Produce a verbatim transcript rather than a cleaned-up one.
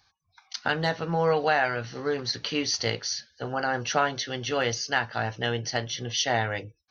I'm never more aware of a room's acoustics than when I am trying to enjoy a snack I have no intention of sharing.